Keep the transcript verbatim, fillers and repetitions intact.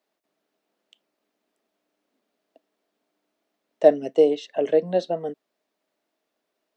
Tanmateix, el regne es va mantenir.